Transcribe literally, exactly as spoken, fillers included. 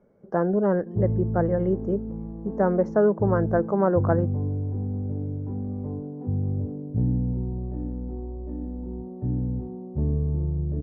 Tant durant l'Epipaleolític i també està documentat com a localitat.